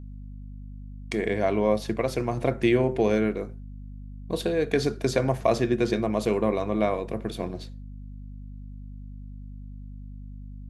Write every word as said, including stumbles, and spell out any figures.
que es algo así para ser más atractivo, poder, no sé, que se te sea más fácil y te sientas más seguro hablando a las otras personas.